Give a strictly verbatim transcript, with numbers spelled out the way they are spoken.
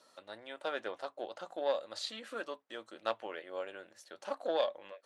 何を食べてもタコタコは、ま、シーフードってよくナポレ言われるんですけど、タコは、なんか